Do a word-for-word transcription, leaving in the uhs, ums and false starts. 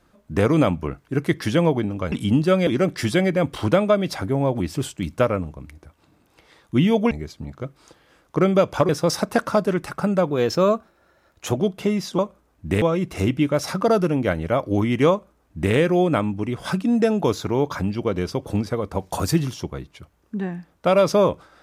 내로남불 이렇게 규정하고 있는 거 아니에요. 인정에 이런 규정에 대한 부담감이 작용하고 있을 수도 있다라는 겁니다. 의혹을 내겠습니까? 그러면 바로 해서 사퇴 카드를 택한다고 해서 조국 케이스와 내와의 대비가 사그라드는 게 아니라 오히려 내로남불이 확인된 것으로 간주가 돼서 공세가 더 거세질 수가 있죠. 네. 따라서